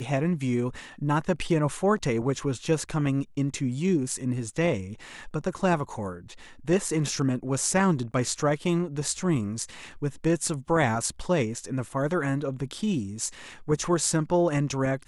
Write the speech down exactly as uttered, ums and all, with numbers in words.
had in view not the pianoforte, which was just coming into use in his day, but the clavichord. This instrument was sounded by striking the strings with bits of brass placed in the farther end of the keys, which were simple and direct